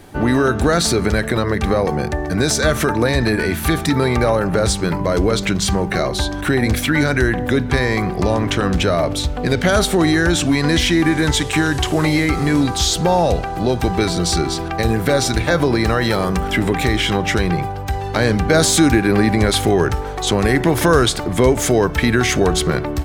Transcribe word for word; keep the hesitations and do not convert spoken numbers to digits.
We were aggressive in economic development, and this effort landed a fifty million dollars investment by Western Smokehouse, creating three hundred good-paying, long-term jobs. In the past four years, we initiated and secured twenty-eight new small local businesses and invested heavily in our young through vocational training. I am best suited in leading us forward, so on April first, vote for Peter Schwartzman.